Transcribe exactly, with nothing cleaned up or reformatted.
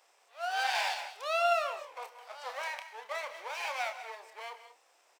That's a wrap. We're done. Wow, that feels good.